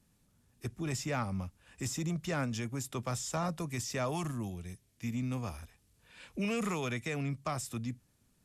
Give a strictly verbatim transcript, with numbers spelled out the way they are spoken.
Eppure si ama e si rimpiange questo passato che si ha orrore di rinnovare. Un orrore che è un impasto di